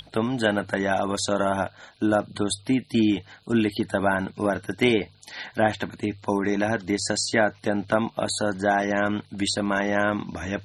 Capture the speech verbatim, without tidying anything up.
तुम जनतया अवसरः लब्धोस्तीति उल्लिखितवान् वर्तते। राष्ट्रपति पौडेलः देशस्य अत्यन्तम् असजायां विषमायां भय